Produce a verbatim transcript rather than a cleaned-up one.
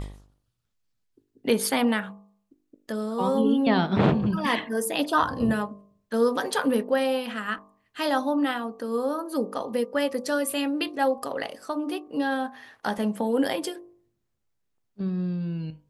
Để xem nào. Tớ Khó nghĩ nhờ. chắc là tớ sẽ chọn ờ, tớ vẫn chọn về quê hả? Hay là hôm nào tớ rủ cậu về quê tớ chơi xem biết đâu cậu lại không thích ờ, ở thành phố nữa ấy chứ. Ừm,